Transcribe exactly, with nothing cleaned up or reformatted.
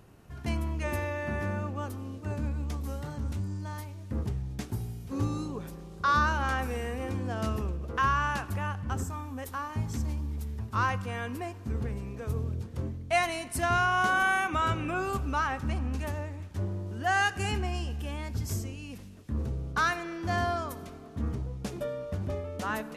I can make the rain go anytime I move my finger. Lucky me, can't you see? I'm in love. Life